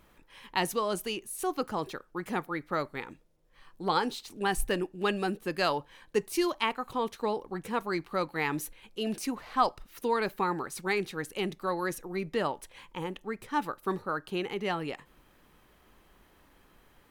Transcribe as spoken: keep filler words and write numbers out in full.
as well as the Silviculture Recovery Program. Launched less than one month ago, the two agricultural recovery programs aim to help Florida farmers, ranchers, and growers rebuild and recover from Hurricane Idalia.